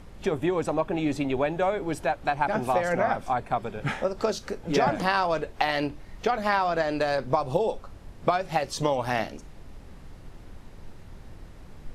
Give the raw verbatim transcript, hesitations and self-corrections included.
Your viewers, I'm not going to use innuendo. It was that that happened no, last fair night. Enough. I covered it. Well, because John yeah. Howard and John Howard and uh, Bob Hawke both had small hands.